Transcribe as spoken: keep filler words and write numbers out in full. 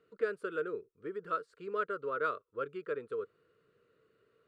క్యాన్సర్లను వివిధ స్కీమాటా ద్వారా వర్గీకరించవచ్చు.